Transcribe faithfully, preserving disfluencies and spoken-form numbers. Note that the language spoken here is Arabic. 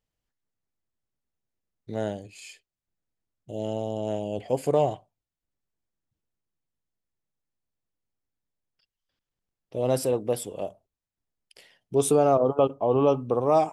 ماشي. آه الحفرة. طب انا اسألك بقى سؤال. بص بقى، انا اقول لك اقول لك بالراحة